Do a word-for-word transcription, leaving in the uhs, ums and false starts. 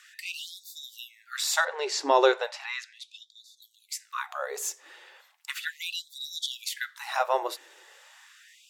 are certainly smaller than today's most popular frameworks and libraries. If you're reading vanilla JavaScript, they have almost